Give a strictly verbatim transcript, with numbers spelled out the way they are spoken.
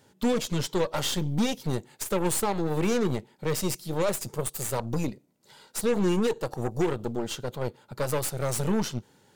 Точно, что о Шебекине с того самого времени российские власти просто забыли. Словно и нет такого города больше, который оказался разрушен